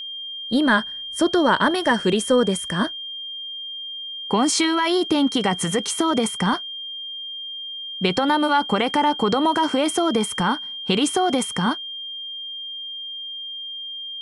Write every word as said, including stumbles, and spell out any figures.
今、外は雨が降りそうですか？今週はいい天気が続きそうですか？ベトナムはこれから子供が増えそうですか？減りそうですか？